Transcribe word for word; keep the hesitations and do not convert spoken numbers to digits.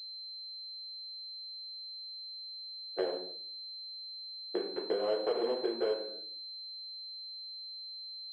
Eh, penso che non è stato molto interessante.